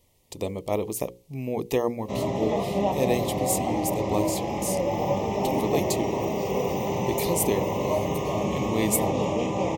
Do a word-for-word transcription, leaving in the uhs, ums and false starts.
to them about it was that more there are more people at H B C Us that Black students can relate to because they're Black um, in ways that